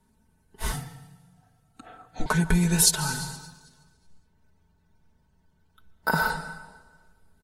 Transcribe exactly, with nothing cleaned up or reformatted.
What could it be this time?